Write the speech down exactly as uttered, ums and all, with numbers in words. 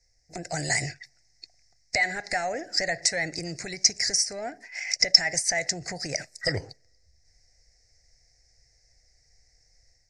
und online. Bernhard Gaul, Redakteur im Innenpolitikressort der Tageszeitung Kurier. Hallo.